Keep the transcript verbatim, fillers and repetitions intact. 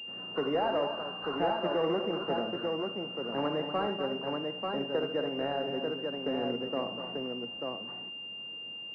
So the adults have to go looking for them. To go looking for them. And when they find them, and when they find instead them, of getting mad, instead of getting mad, they sing them the song.